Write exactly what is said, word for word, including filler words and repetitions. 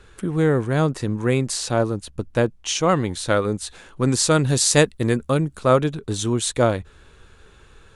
Everywhere around him reigned silence, but that charming silence when the sun has set in an unclouded azure sky.